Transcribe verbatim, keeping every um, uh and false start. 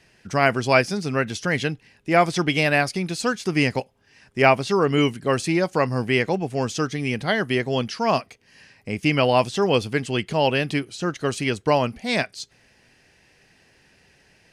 driver's license and registration, the officer began asking to search the vehicle. The officer removed Garcia from her vehicle before searching the entire vehicle and trunk. A female officer was eventually called in to search Garcia's bra and pants.